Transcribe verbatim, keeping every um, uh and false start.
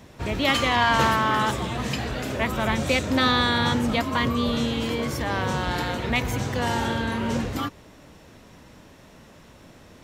Jadi ada restoran Vietnam, Japanese, uh, Mexican.